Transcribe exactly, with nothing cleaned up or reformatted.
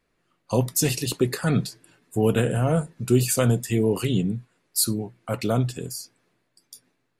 Hauptsächlich bekannt wurde er durch seine Theorien zu Atlantis.